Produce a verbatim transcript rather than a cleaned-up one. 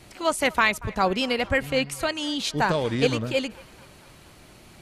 O que você faz pro taurino, ele é perfeccionista. O taurino, ele, né? ele